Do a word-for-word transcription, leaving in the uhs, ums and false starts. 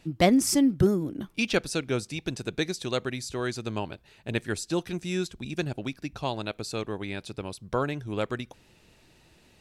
Benson Boone. Each episode goes deep into the biggest celebrity stories of the moment. And if you're still confused, we even have a weekly call-in episode where we answer the most burning celebrity questions.